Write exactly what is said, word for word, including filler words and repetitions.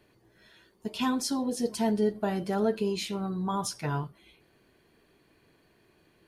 The council was attended by a delegation from Moscow.